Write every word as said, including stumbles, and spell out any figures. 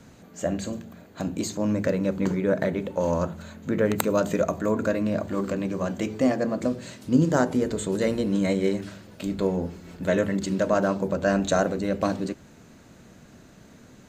Samsung. हम इस phone में करेंगे अपनी वीडियो एडिट और वीडियो एडिट के बाद फिर अपलोड करेंगे। अपलोड करने के बाद देखते हैं, अगर मतलब नींद आती है तो सो जाएंगे, नहीं आई है कि तो वैलोरेंट जिंदाबाद। आपको पता है हम चार बजे या पाँच बजे